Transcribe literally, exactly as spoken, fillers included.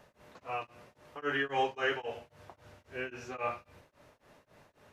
uh, hundred-year-old label is uh,